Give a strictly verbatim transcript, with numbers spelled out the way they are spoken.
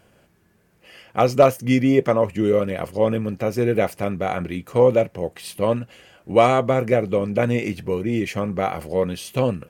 از دستگیری پناهجویان افغان منتظر رفتن به امریکا در پاکستان و برگرداندن اجباریشان به افغانستان